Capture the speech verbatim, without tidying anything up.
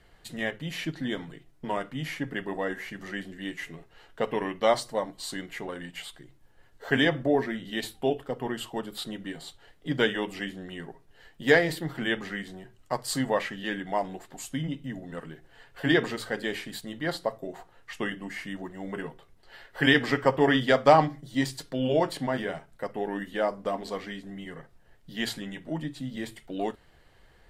Не о пище тленной, но о пище, пребывающей в жизнь вечную, которую даст вам Сын Человеческий. Хлеб Божий есть тот, который сходит с небес и дает жизнь миру. Я есть хлеб жизни. Отцы ваши ели манну в пустыне и умерли. Хлеб же, сходящий с небес, таков, что идущий его не умрет. Хлеб же, который я дам, есть плоть моя, которую я отдам за жизнь мира. Если не будете есть плоть